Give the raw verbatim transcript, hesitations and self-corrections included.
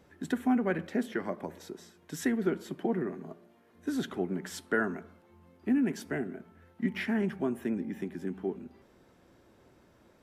is to find a way to test your hypothesis, to see whether it's supported or not. This is called an experiment. In an experiment, you change one thing that you think is important.